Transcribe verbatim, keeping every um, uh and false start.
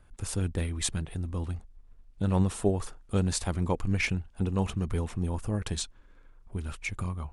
The third day we spent in the building, and on the fourth, Ernest having got permission and an automobile from the authorities, we left Chicago.